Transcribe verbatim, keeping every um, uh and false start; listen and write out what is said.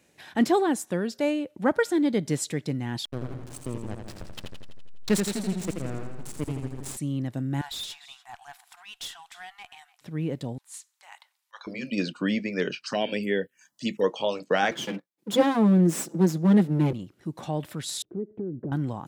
Until last Thursday, represented a district in Nashville. Just two weeks ago, the city was the scene of a mass shooting that left three children and three adults dead. Our community is grieving. There's trauma here. People are calling for action. Jones was one of many who called for stricter gun laws